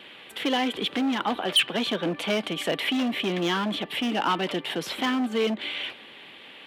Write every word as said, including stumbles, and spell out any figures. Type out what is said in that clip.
Vielleicht, ich bin ja auch als Sprecherin tätig seit vielen, vielen Jahren. Ich habe viel gearbeitet fürs Fernsehen.